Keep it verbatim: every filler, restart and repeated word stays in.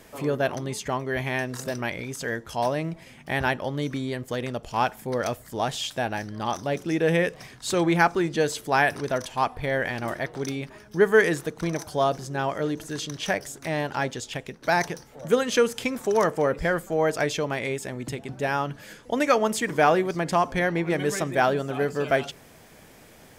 feel that only stronger hands than my ace are calling, and I'd only be inflating the pot for a flush that I'm not likely to hit. So we happily just flat with our top pair and our equity. River is the queen of clubs. Now early position checks, and I just check it back. Villain shows king four for a pair of fours. I show my ace, and we take it down. Only got one suited value with my top pair. Maybe I missed some value on the river by